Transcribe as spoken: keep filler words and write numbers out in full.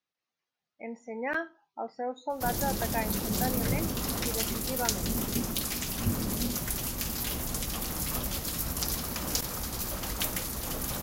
Ensenyà als seus soldats a atacar instantàniament i decisivament.